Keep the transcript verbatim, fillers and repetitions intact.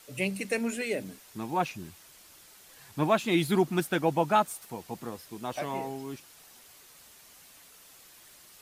Dzięki temu żyjemy. No właśnie. No właśnie i zróbmy z tego bogactwo po prostu. Naszą... Tak